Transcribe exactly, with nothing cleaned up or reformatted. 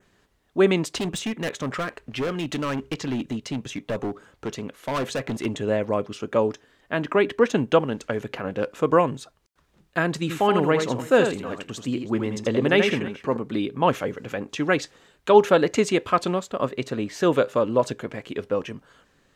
Women's team pursuit next on track. Germany denying Italy the team pursuit double, putting five seconds into their rivals for gold, and Great Britain dominant over Canada for bronze. And the, the final, final race on Thursday night was the women's elimination, probably my favourite event to race. Gold for Letizia Paternoster of Italy, silver for Lotte Kopecky of Belgium.